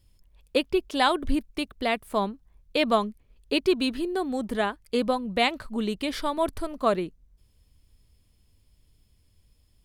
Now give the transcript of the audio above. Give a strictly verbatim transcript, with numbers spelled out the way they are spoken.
একটি ক্লাউড ভিত্তিক প্ল্যাটফর্ম এবং এটি বিভিন্ন মুদ্রা এবং ব্যাংকগুলিকে সমর্থন করে।